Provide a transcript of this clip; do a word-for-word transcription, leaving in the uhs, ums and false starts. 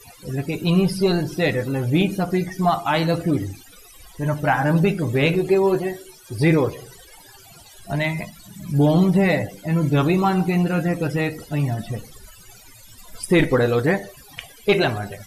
એટલે કે initial state એટલે વી સફિક્સમાં આઈ લખ્યું છે તેનો પ્રારંભિક વેગ કેવો છે? ઝીરો છે. અને બોમ્બ છે એનું દ્રવ્યમાન કેન્દ્ર છે કશેક અહીંયા છે, સ્થિર પડેલો છે એટલા માટે.